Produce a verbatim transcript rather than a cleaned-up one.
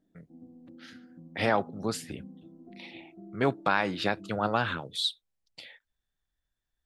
real com você. Meu pai já tinha uma lan house.